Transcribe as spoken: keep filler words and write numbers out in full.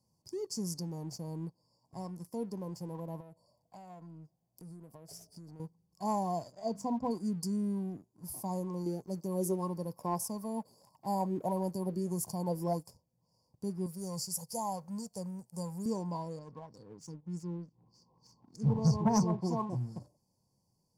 Peach's dimension, um, the third dimension or whatever, um, the universe, excuse me, uh, at some point you do finally, like, there is a little bit of crossover, um, and I want there to be this kind of, like, big reveal. She's like, yeah, meet the the real Mario brothers. Like, these are, you know, like some